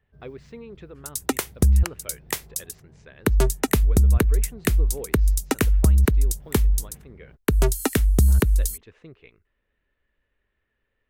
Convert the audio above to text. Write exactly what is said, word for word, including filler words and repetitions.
I was singing to the mouthpiece of a telephone, Mister Edison says, when the vibrations of the voice sent a fine steel point into my finger. That set me to thinking.